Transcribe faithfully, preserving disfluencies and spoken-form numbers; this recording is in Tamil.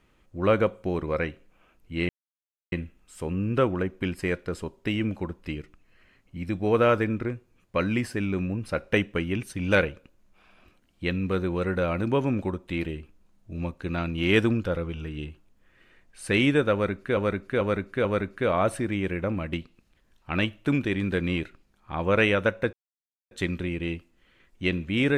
உலகப்போர் வரை ஏன் சொந்த உழைப்பில் சேர்த்த சொத்தையும் கொடுத்தீர். இது போதாதென்று பள்ளி செல்லும் முன் சட்டைப்பையில் சில்லறை. எண்பது வருட அனுபவம் கொடுத்தீரே, உமக்கு நான் ஏதும் தரவில்லையே. செய்த தவறுக்கு அவருக்கு அவருக்கு அவருக்கு ஆசிரியரிடம் அடி. அனைத்தும் தெரிந்த நீர் அவரை அதட்டச் சென்றீரே. என் வீர